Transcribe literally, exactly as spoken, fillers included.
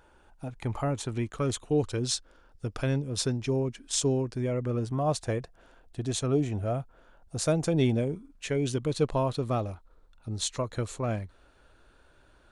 At comparatively close quarters, the pennant of Saint George soared to the Arabella's masthead. To disillusion her, the Santo Nino chose the better part of valour, and struck her flag.